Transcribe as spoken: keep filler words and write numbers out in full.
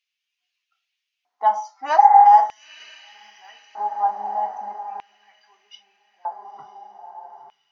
Das Fürsterzbistum Salzburg war niemals Mitglied der katholischen Liga.